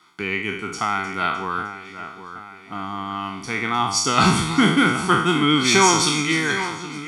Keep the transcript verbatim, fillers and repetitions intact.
big at the time that were um, taking off stuff for the movies. Showing some gear.